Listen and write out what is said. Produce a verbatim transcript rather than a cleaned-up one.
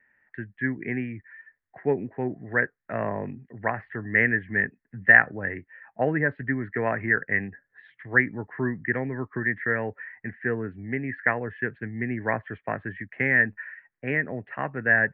to do any quote unquote re- um, roster management that way. All he has to do is go out here and straight recruit, get on the recruiting trail, and fill as many scholarships and many roster spots as you can. And on top of that,